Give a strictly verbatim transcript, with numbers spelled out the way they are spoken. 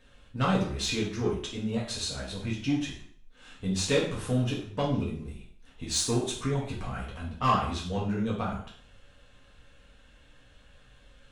Neither is he adroit in the exercise of his duty. Instead performs it bunglingly, his thoughts preoccupied and eyes wandering about.